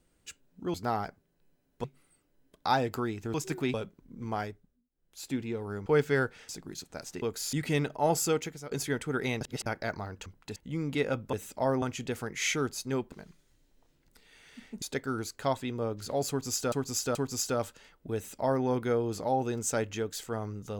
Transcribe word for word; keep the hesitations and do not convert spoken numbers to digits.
which really is not. But I agree. They're realistically, but my studio room toy fair disagrees with that statement. Looks. You can also check us out on Instagram, Twitter, and at Modern. You can get a with our bunch of different shirts, notebook, stickers, coffee mugs, all sorts of stuff, sorts of stuff, sorts of stuff with our logos, all the inside jokes from the